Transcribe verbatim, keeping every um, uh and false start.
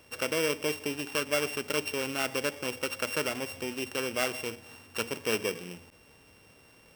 kad ovo posto iz dvije hiljade dvadeset treće na devetnaest zarez sedam posto u dvije hiljade dvadeset četvrtoj godini.